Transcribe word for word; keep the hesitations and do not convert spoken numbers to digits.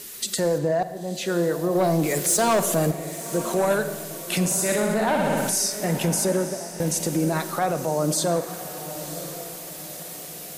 to the evidentiary ruling itself, and the court considered the evidence and considered the evidence to be not credible. And so